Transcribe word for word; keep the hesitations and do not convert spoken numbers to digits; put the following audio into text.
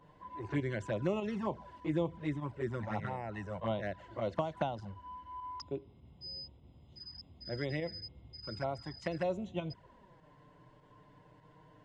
including ourselves. No, no, leave them up. Leave them up, leave them up, leave them up. Aha, leave them up. Right, yeah. Right. five thousand. Good. Everyone here? Fantastic. ten thousand? Young.